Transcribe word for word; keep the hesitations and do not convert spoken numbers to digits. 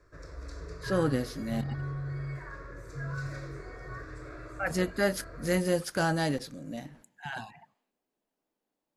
そうですね。あ、絶対つ全然使わないですもんね。はい。